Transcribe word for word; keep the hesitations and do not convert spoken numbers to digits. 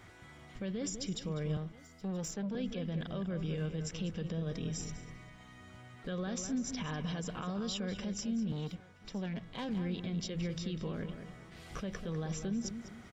For this tutorial, we will simply give an overview of its capabilities. The Lessons tab has all the shortcuts you need to learn every inch of your keyboard. Click the Lessons